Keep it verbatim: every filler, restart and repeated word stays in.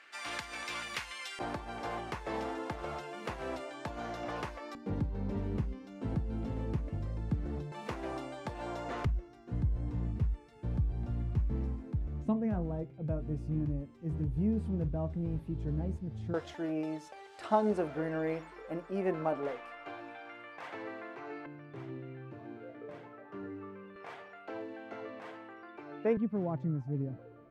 Something I like about this unit is the views from the balcony feature nice mature trees, tons of greenery, and even Mud Lake. Thank you for watching this video.